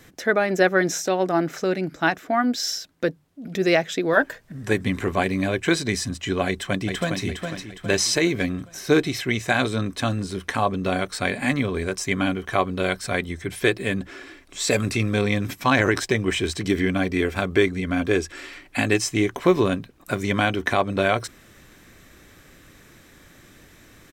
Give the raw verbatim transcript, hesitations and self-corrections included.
turbines ever installed on floating platforms, but do they actually work? They've been providing electricity since July twenty twenty. They're saving thirty-three thousand tons of carbon dioxide annually. That's the amount of carbon dioxide you could fit in seventeen million fire extinguishers, to give you an idea of how big the amount is. And it's the equivalent of the amount of carbon dioxide